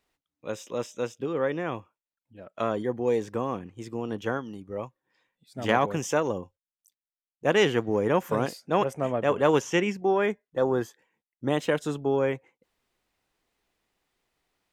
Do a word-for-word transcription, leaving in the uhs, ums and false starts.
Let's let's let's do it right now. Yeah. Uh, your boy is gone. He's going to Germany, bro. He's not my João boy. Cancelo. That is your boy. Don't front. That's, don't. That's not my that, boy. That was City's boy. That was Manchester's boy.